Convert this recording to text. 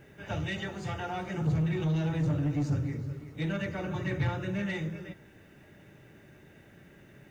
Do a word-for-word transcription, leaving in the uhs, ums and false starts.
ਧਰਨੇ ਜੇ ਕੋਈ ਸਾਡਾ ਰਾਹ ਕੇ ਨੂੰ ਪਸੰਦ ਨਹੀਂ ਲਾਉਂਦਾ ਰਹੇ ਸਾਡੇ ਜੀ ਸਕੇ ਇਹਨਾਂ ਦੇ ਕੱਲ ਬੰਦੇ ਬਿਆਨ ਦਿੰਦੇ ਨੇ